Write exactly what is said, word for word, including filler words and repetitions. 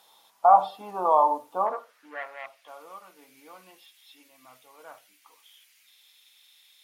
Ha sido autor y adaptador de guiones cinematográficos.